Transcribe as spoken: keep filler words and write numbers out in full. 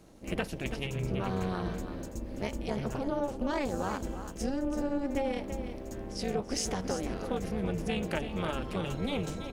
下手するといちねんは、ね、あのこの前は Zoom で収録したという。そうですね、前回、まあ、去年に